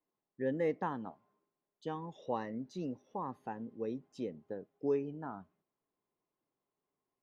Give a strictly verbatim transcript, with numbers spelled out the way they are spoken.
人类大脑将环境化繁为简的归纳